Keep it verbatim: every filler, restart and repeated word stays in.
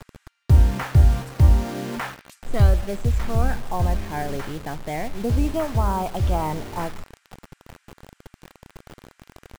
So this is for all my power ladies out there. The reason why, again, uh,